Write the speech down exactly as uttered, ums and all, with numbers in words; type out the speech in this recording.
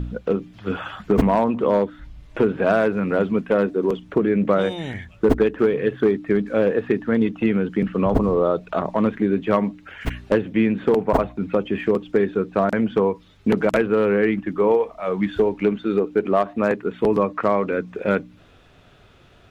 uh, the, the amount of pizzazz and razzmatazz that was put in by mm. the Betway S A twenty team has been phenomenal. Uh, uh, honestly, the jump has been so vast in such a short space of time. So, you know, guys are ready to go. Uh, we saw glimpses of it last night, a sold-out crowd at, at